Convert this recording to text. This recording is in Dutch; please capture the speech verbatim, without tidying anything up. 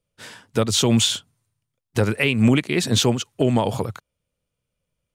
dat het soms dat het één moeilijk is en soms onmogelijk.